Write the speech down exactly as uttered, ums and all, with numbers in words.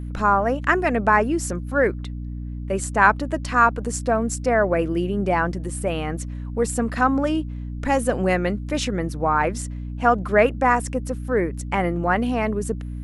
"Polly, I'm going to buy you some fruit." They stopped at the top of the stone stairway leading down to the sands, where some comely peasant women, fishermen's wives, held great baskets of fruits, and in one hand was a